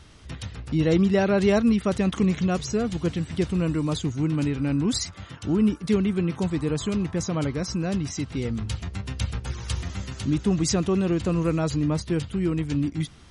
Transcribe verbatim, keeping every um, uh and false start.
Iray miliara ariary ny faty antoko ny CNAPS vokatry ny fikatonan'ireo masovony manerana nosy hoy ny teo anivon'ny Confédération ny mpiasa malagasy na ny C T M. Mitombo isan-taona ireo tanora nazy ny master two eo anivon'ny